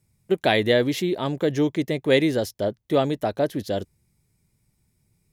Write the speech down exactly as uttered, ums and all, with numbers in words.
कायद्याविशीं आमकां ज्यो कितें क्वेरीज आसतात त्यो आमी ताकाच विचारतात.